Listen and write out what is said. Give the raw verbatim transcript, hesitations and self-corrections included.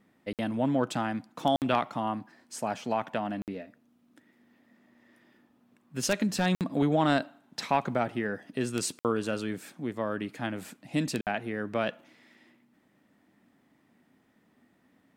Again, one more time, calm.com slash LockedOnNBA. The second team we want to talk about here is the Spurs, as we've we've already kind of hinted at here, but